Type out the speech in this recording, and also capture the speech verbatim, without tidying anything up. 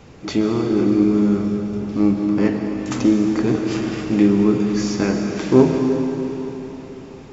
Dua, empat, tiga, dua, satu.